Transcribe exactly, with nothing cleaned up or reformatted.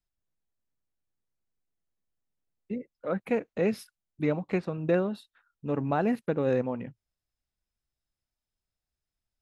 Sí, o es que es, digamos que son dedos normales, pero de demonio.